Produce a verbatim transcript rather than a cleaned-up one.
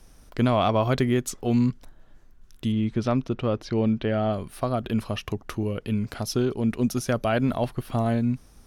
Genau, aber heute geht es um die Gesamtsituation der Fahrradinfrastruktur in Kassel und uns ist ja beiden aufgefallen,